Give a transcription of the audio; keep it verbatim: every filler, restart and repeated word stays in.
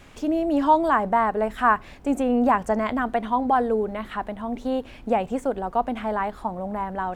ที่นี่มีห้องหลายแบบเลยค่ะจริงๆอยากจะแนะนำเป็นห้องบอลลูนนะคะเป็นห้องที่ใหญ่ที่สุดแล้วก็เป็นไฮไลท์ของโรงแรมเรา